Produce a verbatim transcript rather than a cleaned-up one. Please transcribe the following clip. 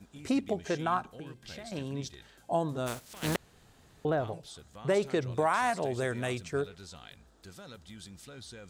People could not be changed on the level. They could bridle their nature. Developed using Flowserve's